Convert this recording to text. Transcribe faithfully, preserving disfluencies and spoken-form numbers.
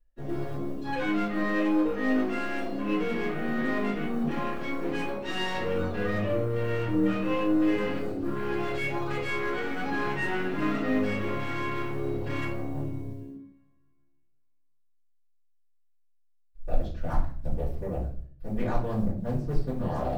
That is track number four from the album Memphis Sonata.